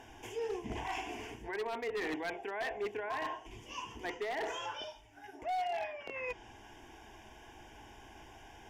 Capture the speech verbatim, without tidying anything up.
What do you want me to do? You want to throw it? Me throw it? Like this?